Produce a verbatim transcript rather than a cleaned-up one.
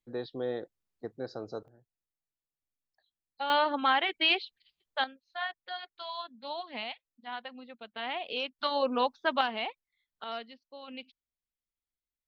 देश में कितने संसद हैं? अ, हमारे देश में संसद तो दो है, जहां तक मुझे पता है। एक तो लोकसभा है, अ, जिसको